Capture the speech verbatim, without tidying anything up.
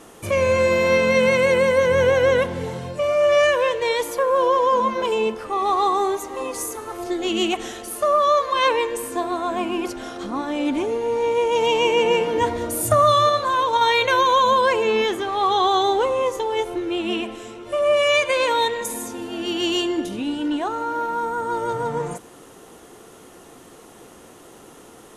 In this room he calls me softly, somewhere inside, hiding. Somehow I know he's always with me, in the unseen genius.